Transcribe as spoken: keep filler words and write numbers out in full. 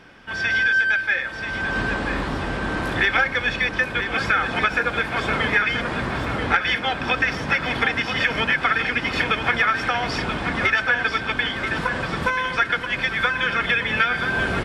On saisit de cette affaire. Il est vrai que M. Étienne de Poussin, ambassadeur de France en Bulgarie, a vivement protesté contre les décisions rendues par les juridictions de première instance et d'appel de votre pays. Il nous a communiqué du vingt-deux janvier deux mille neuf